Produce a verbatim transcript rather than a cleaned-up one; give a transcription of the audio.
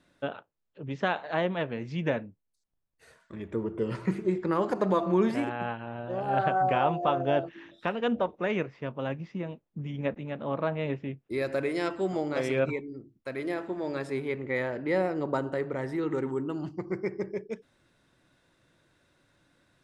Bisa I M F ya, Zidane. Itu betul. Kenapa ketebak mulu sih? Nah, gampang kan. Karena kan top player, siapa lagi sih yang diingat-ingat orang ya sih? Iya, tadinya aku mau ngasihin, player. tadinya aku mau ngasihin kayak dia ngebantai Brazil dua ribu enam.